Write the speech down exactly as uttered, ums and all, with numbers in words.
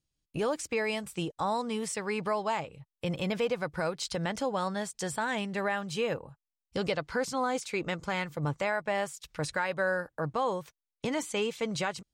You'll experience the all-new Cerebral Way, an innovative approach to mental wellness designed around you. You'll get a personalized treatment plan from a therapist, prescriber, or both in a safe and judgment